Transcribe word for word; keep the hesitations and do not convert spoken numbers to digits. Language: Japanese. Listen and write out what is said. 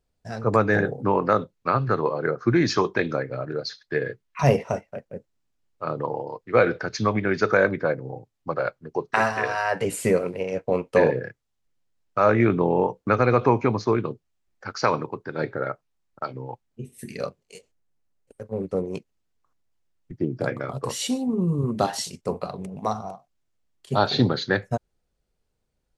なん赤羽かこう、の、なん、なんだろう、あれは古い商店街があるらしくて、はいはいはいはい。あの、いわゆる立ち飲みの居酒屋みたいのもまだ残っていて、ああ、ですよね、本当。ええ、ああいうのを、なかなか東京もそういうのたくさんは残ってないから、あの、ですよね。本当に。見てみたなんか、あと、いなと。新橋とかも、まあ、結あ、新構、橋ね。